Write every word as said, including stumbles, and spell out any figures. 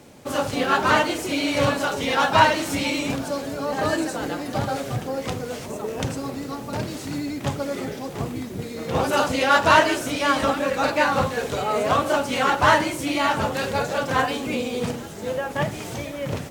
On sortira pas d'ici, on sortira pas d'ici. On sortira pas d'ici, on sortira pas d'ici avant que le coq apporte le corps. On sortira pas d'ici avant que le coq chantera minuit.